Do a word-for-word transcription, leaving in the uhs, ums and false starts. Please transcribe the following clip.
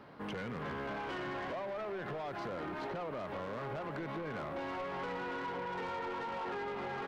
ten or... Well, whatever your clock says. It's coming up, all right? Have a good day now.